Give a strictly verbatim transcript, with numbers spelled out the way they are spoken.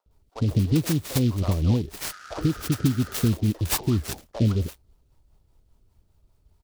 When conditions change without notice, quick strategic thinking is crucial, and with